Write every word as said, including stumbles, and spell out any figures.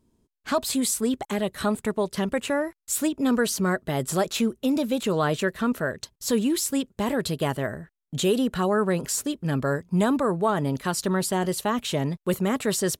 Helps you sleep at a comfortable temperature? Sleep Number Smart Beds let you individualize your comfort, so you sleep better together. J D Power ranks Sleep Number number one in customer satisfaction with mattresses